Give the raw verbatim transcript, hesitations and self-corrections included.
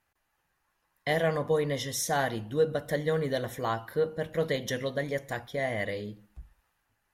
Erano poi necessari due battaglioni della Flak per proteggerlo dagli attacchi aerei.